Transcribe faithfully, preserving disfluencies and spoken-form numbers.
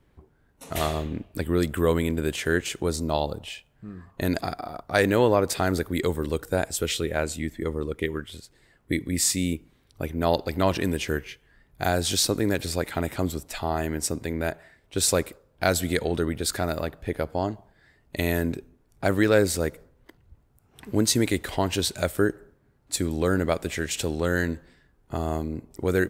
um, like really growing into the church was knowledge. Hmm. And I, I know a lot of times like we overlook that, especially as youth, we overlook it. We're just, we, we see like knowledge, like knowledge in the church as just something that just like kind of comes with time, and something that just like, as we get older, we just kind of like pick up on. And I realized like once you make a conscious effort to learn about the church, to learn, um, whether